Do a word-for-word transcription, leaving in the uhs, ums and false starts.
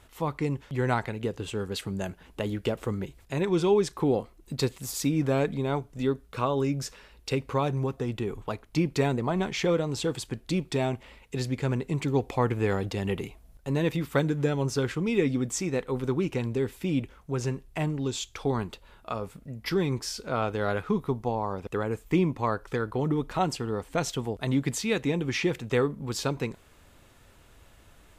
fucking, you're not going to get the service from them that you get from me. And it was always cool to see that, you know, your colleagues take pride in what they do. Like, deep down, they might not show it on the surface, but deep down, it has become an integral part of their identity. And then if you friended them on social media, you would see that over the weekend, their feed was an endless torrent of drinks. Uh, they're at a hookah bar, they're at a theme park, they're going to a concert or a festival. And you could see at the end of a shift, there was something